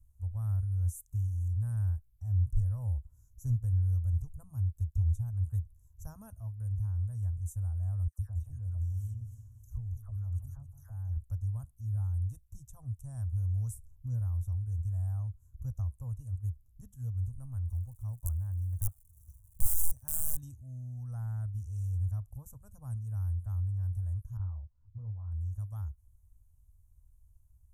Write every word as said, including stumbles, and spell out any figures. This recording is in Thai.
บอกว่าเรือสตีน่าแอมเพโรซึ่งเป็นเรือบรรทุกน้ำมันติดธงชาติอังกฤษสามารถออกเดินทางได้อย่างอิสระแล้วหลังจากที่เรือลำนี้ถูกกำลังพิทักษ์การปฏิวัติอิหร่านยึดที่ช่องแคบเฮอร์มุสเมื่อราวสองเดือนที่แล้วเพื่อตอบโต้ที่อังกฤษยึดเรือบรรทุกน้ำมันของพวกเขาก่อนหน้านี้นะครับนายอาลีอูลาบีเอนะครับโฆษกรัฐบาลอิหร่านกล่าวในงานแถลงข่าวเมื่อวานนี้ครับว่า